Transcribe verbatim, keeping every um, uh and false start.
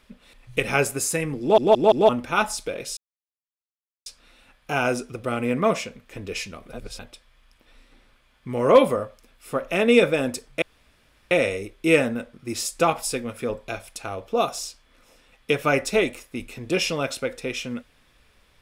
It has the same law on path space as the Brownian motion condition of that event. Moreover, for any event A in the stopped sigma field F tau plus, if I take the conditional expectation